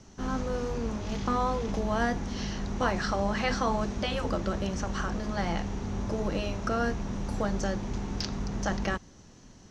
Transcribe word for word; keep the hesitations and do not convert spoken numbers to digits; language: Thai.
ถ้ามึงไม่ต้องกูว่าปล่อยเขาให้เขาได้อยู่กับตัวเองสักพักนึงแหละกูเองก็ควรจะจัดการ